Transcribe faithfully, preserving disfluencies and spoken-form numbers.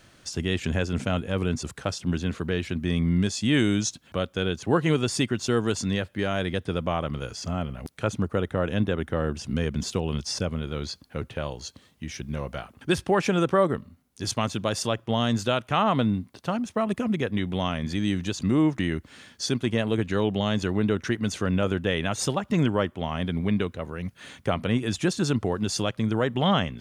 Investigation hasn't found evidence of customers' information being misused, but that it's working with the Secret Service and the F B I to get to the bottom of this. I don't know. Customer credit card and debit cards may have been stolen at seven of those hotels you should know about. This portion of the program is sponsored by Select Blinds dot com, and the time has probably come to get new blinds. Either you've just moved or you simply can't look at your old blinds or window treatments for another day. Now, selecting the right blind and window covering company is just as important as selecting the right blinds.